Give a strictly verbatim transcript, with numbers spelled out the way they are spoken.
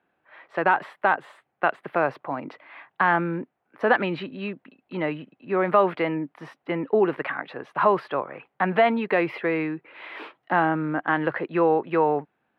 So that's that's that's the first point. Um, so that means you, you you know you're involved in in all of the characters, the whole story, and then you go through um, and look at your your